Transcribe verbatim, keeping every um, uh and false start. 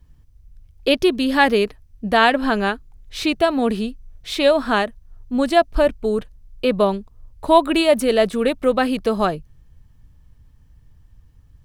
এটি বিহারের দ্বারভাঙা, সীতামঢ়ী, শেওহার, মুজঃফরপুর এবং খগড়িয়া জেলা জুড়ে প্রবাহিত হয়।